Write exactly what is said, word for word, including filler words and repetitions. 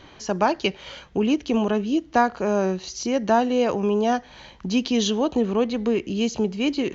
Собаки, улитки, муравьи, так э, все далее у меня дикие животные, вроде бы есть медведи,